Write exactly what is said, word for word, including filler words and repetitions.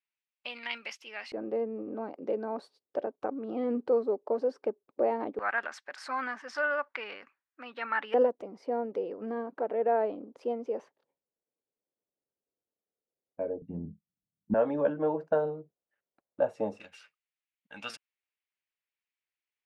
en la investigación de, nue- de nuevos tratamientos o cosas que puedan ayudar a las personas. Eso es lo que me llamaría la atención de una carrera en ciencias. Claro, entiendo. No, a mí igual me gustan las ciencias. Entonces,